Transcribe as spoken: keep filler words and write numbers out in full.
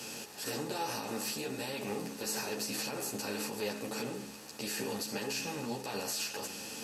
Rinder haben vier Mägen, weshalb sie Pflanzenteile verwerten können, die für uns Menschen nur Ballaststoffe sind.